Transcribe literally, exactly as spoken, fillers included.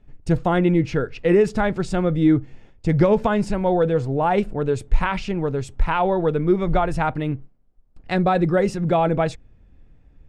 to find a new church. It is time for some of you to go find somewhere where there's life, where there's passion, where there's power, where the move of God is happening. And by the grace of God and by